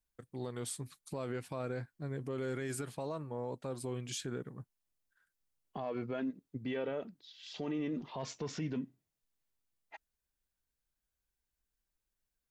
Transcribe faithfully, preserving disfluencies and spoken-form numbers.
kullanıyorsun? Klavye, fare. Hani böyle Razer falan mı? O tarz oyuncu şeyleri mi? Abi ben bir ara Sony'nin hastasıydım.